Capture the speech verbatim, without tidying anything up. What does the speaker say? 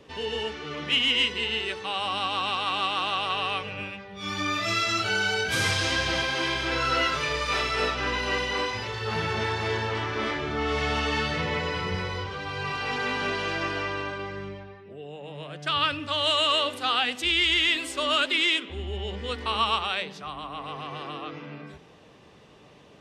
我战斗在金色的舞台上。